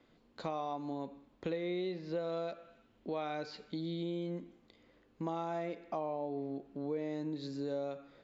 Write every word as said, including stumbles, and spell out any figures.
calm pleasure was in my awe when the